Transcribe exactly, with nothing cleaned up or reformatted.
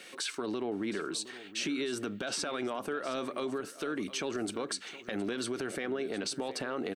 for little readers. She is the best-selling author of over thirty children's books and lives with her family in a small town in